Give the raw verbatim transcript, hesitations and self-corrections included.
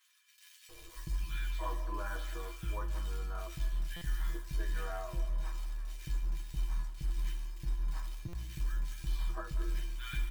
are blessed or fortunate enough to figure out purpose